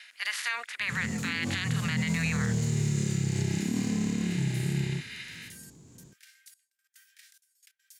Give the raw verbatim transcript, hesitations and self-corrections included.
It is assumed to be written by a gentleman in New York.